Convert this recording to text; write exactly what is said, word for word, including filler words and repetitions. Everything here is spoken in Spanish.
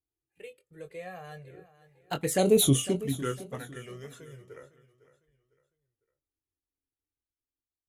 Rick bloquea a Andrew, a pesar de sus súplicas para que lo dejen entrar.